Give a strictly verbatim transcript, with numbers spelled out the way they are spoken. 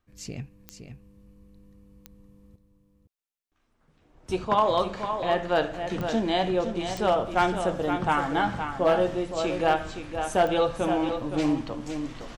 Grazie, grazie. Psiholog Edward Kitchener je opisao Franca Brentana poredeći ga sa Wilhelmom Wundtom.